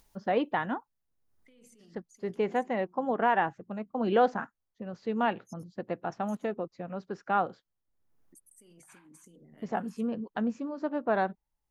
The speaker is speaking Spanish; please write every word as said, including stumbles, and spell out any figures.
rosadita, ¿no? Sí, sí, Se, se sí, empieza a tener como rara, se pone como hilosa, si no estoy mal, cuando se te pasa mucho de cocción los pescados. sí, sí, sí, la Pues verdad a mí que sí sí. me, a mí sí me gusta preparar